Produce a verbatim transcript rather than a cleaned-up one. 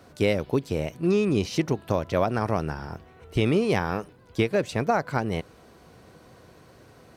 게 고게 니니 시족도 저와 나로나 대미양 개급 생다카네